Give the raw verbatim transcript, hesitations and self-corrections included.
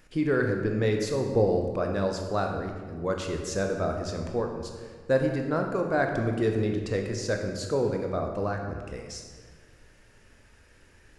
Peter had been made so bold by Nell's flattery and what she had said about his importance that he did not go back to McGivney to take his second scolding about the Lackman case.